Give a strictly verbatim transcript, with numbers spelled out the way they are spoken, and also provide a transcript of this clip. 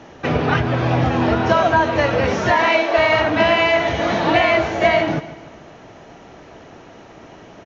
Totdat er zijn er meer lessen.